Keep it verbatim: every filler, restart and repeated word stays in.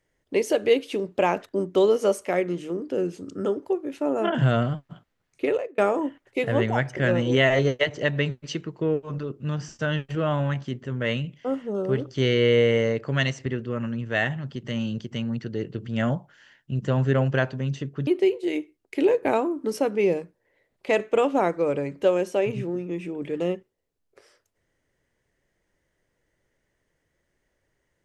Nem sabia que tinha um prato com todas as carnes juntas. Nunca ouvi falar. Aham. Que legal. Fiquei com É bem vontade bacana. E agora. aí é, é bem típico do- no São João aqui também, Aham. porque como é nesse período do ano no inverno, que tem, que tem muito de- do pinhão, então virou um prato bem típico de... Entendi. Que legal. Não sabia. Quero provar agora. Então é só em junho, julho, né?